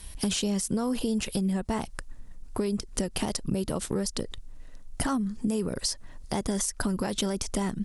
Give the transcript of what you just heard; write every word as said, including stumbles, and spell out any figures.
and she has no hinge in her back," grinned the cat made of worsted. "Come, neighbors, let us congratulate them."